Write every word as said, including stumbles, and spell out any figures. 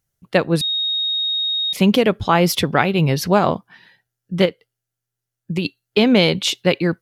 that was, I think it applies to writing as well, that the image that you're